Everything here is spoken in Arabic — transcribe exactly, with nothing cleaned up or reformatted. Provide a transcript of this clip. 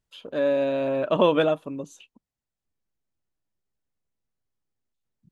اه، هو بيلعب في النصر.